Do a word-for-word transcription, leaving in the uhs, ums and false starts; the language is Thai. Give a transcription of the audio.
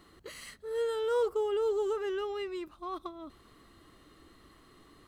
แล้วลูกกูลูกกูก็เป็นลูกไม่มีพ่อ